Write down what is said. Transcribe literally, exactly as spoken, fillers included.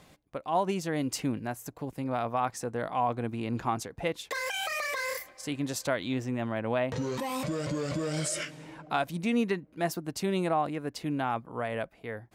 But all these are in tune. That's the cool thing about Avoxa. They're all going to be in concert pitch. So you can just start using them right away. Uh, if you do need to mess with the tuning at all, you have the tune knob right up here.